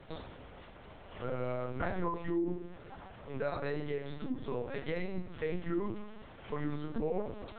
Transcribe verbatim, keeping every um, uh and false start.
uh, rely on you in the audience, so again, thank you for your support.